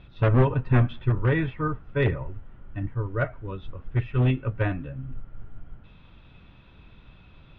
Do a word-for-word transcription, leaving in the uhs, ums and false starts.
Several attempts to raise her failed, and her wreck was officially abandoned.